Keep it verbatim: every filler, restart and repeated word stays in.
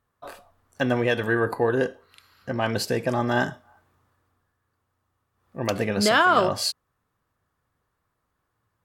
and then we had to re-record it. Am I mistaken on that? Or am I thinking of something no. else?